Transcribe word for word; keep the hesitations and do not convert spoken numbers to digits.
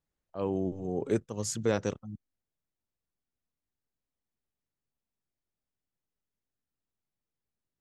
او ايه التفاصيل بتاعت الرهن؟